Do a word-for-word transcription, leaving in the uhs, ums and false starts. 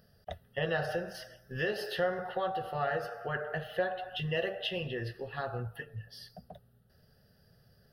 In essence, this term quantifies what effect genetic changes will have on fitness.